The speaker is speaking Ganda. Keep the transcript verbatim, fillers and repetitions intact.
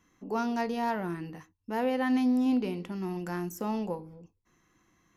Mu ggwanga lya Rwanda babeera n'ennyindo entono nga nsongovu.